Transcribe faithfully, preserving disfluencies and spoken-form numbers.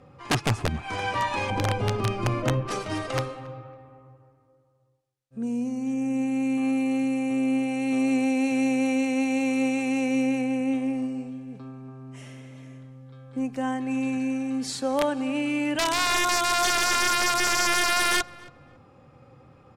esta forma. Μη κάνεις όνειρα